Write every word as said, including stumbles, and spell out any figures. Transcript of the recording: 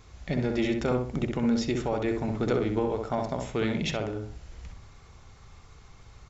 and the digital diplomacy for a day concluded with both accounts not following each other